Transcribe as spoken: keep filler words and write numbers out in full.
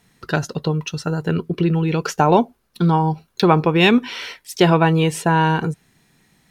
podcast o tom, čo sa za ten uplynulý rok stalo. No, čo vám poviem, sťahovanie sa